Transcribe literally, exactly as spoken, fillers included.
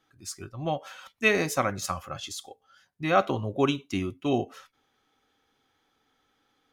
ですけれども、で、さらにサンフランシスコ。で、あと残りっていうと、